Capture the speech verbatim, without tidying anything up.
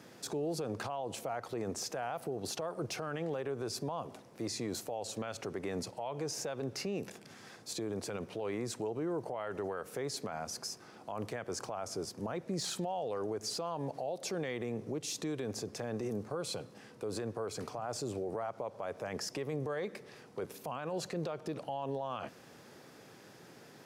Schools and college faculty and staff will start returning later this month. V C U's fall semester begins August seventeenth. Students and employees will be required to wear face masks. On-campus classes might be smaller, with some alternating which students attend in person. Those in-person classes will wrap up by Thanksgiving break, with finals conducted online.